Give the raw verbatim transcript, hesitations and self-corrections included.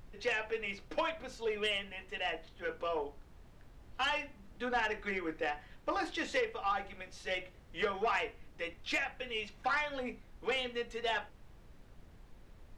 the Japanese purposely ran into that boat. I do not agree with that. But let's just say, for argument's sake, you're right. The Japanese finally ran into that